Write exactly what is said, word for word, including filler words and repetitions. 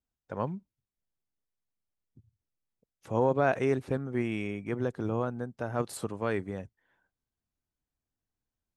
تمام. فهو بقى ايه الفيلم بيجيب لك اللي هو ان انت how to survive يعني.